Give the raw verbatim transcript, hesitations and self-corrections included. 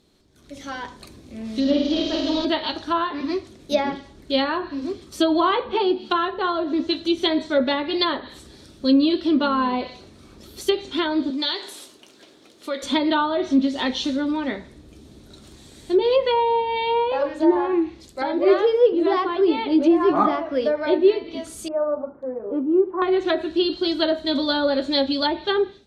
It's hot. Mm. Do they taste like the ones at Epcot? Mm-hmm. Yeah. Yeah? Mm-hmm. So why pay five dollars and fifty cents for a bag of nuts when you can buy six pounds of nuts for ten dollars and just add sugar and water? Amazing! That was um, They taste exactly. Like they taste exactly. The if you seal of approval. If you try this recipe, please let us know below. Let us know if you like them.